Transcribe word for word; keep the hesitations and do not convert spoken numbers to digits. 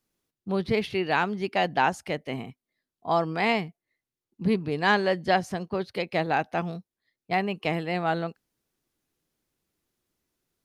मुझे श्री राम जी का दास कहते हैं और मैं भी बिना लज्जा संकोच के कहलाता हूँ, यानी कहने वालों